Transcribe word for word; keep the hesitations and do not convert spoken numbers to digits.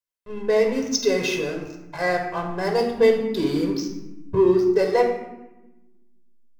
Many stations have a management teams who select